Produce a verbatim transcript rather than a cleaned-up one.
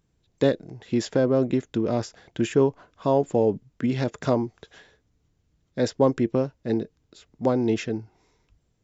That's his farewell gift to us, to show how far we have come as one people and one nation.